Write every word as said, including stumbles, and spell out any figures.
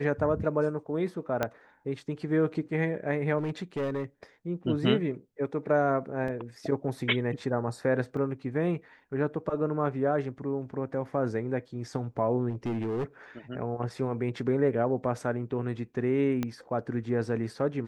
já estava trabalhando com isso, cara, a gente tem que ver o que, que realmente quer, né? Inclusive, uhum. eu tô pra, é, se eu conseguir, né, tirar umas férias pro ano que vem, eu já tô pagando uma viagem pro, pro Hotel Fazenda aqui em São Paulo, no interior. Uhum. É um, assim, um ambiente bem legal, vou passar em torno de três, quatro dias ali só de